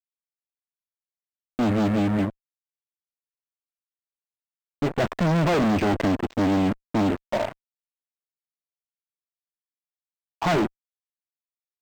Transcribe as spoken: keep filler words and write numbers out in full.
うんうんうんうん。逆転モバイルの条件ってちなみに何ですか？はい。